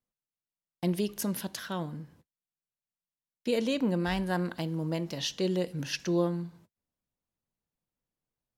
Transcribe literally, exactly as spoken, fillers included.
Ein Weg zum Vertrauen. Wir erleben gemeinsam einen Moment der Stille im Sturm